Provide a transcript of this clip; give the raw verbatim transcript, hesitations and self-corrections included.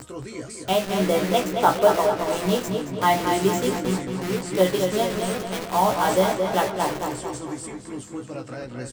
And in the next couple of minutes, I am releasing traditional or other platforms.